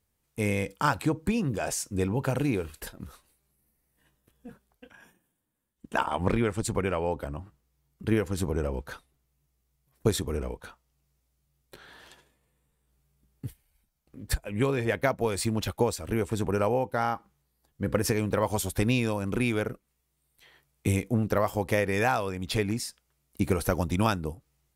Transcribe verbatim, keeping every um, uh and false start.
Eh, ah, ¿qué opingas del Boca River? No, River fue superior a Boca, ¿no? River fue superior a Boca. Fue superior a Boca. Yo desde acá puedo decir muchas cosas. River fue superior a Boca. Me parece que hay un trabajo sostenido en River. Eh, un trabajo que ha heredado de Michelis y que lo está continuando.